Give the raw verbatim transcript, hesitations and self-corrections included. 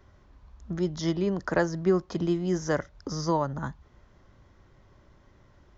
виджи линк разбил телевизор зона